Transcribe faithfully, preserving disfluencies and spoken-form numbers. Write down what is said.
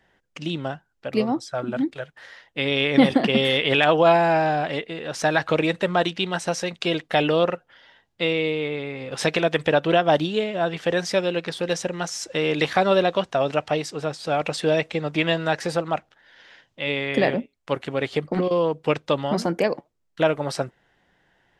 clima, perdón, ¿Clima? no sé hablar, Ujú. claro, eh, en el que el agua, eh, eh, o sea, las corrientes marítimas hacen que el calor, eh, o sea, que la temperatura varíe a diferencia de lo que suele ser más eh, lejano de la costa, otros países, o sea, a otras ciudades que no tienen acceso al mar. Claro, Eh, porque, por como, ejemplo, Puerto como Montt, Santiago. claro, como Santiago.